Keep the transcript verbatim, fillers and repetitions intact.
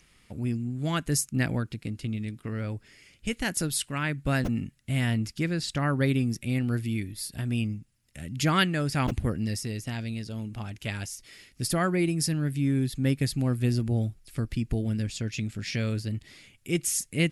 We want this network to continue to grow. Hit that subscribe button and give us star ratings and reviews. I mean, John knows how important this is, having his own podcast. The star ratings and reviews make us more visible for people when they're searching for shows, and it's it's